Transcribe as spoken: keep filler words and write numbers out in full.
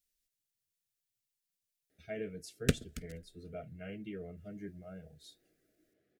The height of its first appearance was about ninety or one hundred miles.